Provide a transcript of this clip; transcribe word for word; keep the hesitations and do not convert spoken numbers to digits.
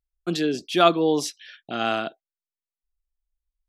challenges, juggles, uh,